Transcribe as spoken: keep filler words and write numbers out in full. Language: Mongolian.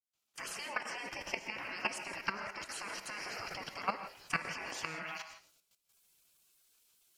Засгийн газрын төлөөлөл магистр докторт суралцах хөтөлбөрөөр зарлалаа.